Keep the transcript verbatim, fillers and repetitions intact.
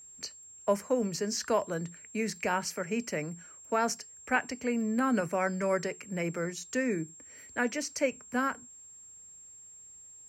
of homes in Scotland use gas for heating, whilst practically none of our Nordic neighbours do. Now just take that